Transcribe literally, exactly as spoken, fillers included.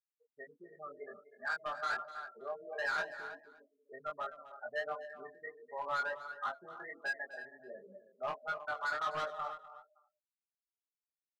ശരിക്കും ഞാൻ വന്നാൽ രോഗികളെ ആവശ്യം എന്നുമാണ് അദ്ദേഹം വീട്ടിലേക്ക് പോകാതെ ആശുപത്രിയിൽ തന്നെ കഴിയുകയായിരുന്നു. ഡോക്ടറുടെ മരണവാർത്ത